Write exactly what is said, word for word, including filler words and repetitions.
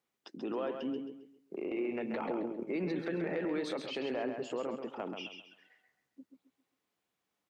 دلوقتي ينجحوه، ينزل فيلم حلو يسقط عشان العيال الصغيره ما بتفهمش.